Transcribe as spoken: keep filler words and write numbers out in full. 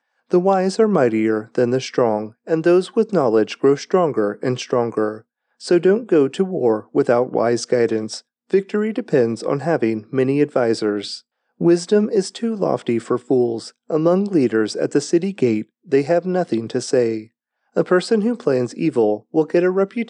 The wise are mightier than the strong, and those with knowledge grow stronger and stronger. So don't go to war without wise guidance. Victory depends on having many advisers. Wisdom is too lofty for fools. Among leaders at the city gate, they have nothing to say. A person who plans evil will get a reputation